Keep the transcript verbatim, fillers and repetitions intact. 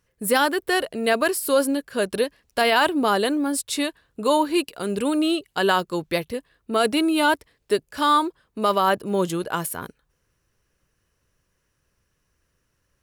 زِیٛادٕ تر نٮ۪بر سوزنہٕ خٲطرٕ تیار مالن منٛز چھِ گوہٕکۍ أنٛدروٗنی علاقو پٮ۪ٹھٕ معدنیات تہٕ خام مواد موٗجوٗد آسان۔